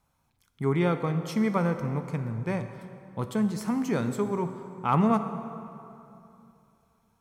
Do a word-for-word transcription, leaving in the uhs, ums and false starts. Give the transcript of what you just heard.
요리학원 취미반을 등록했는데 어쩐지 삼 주 연속으로 아무 맛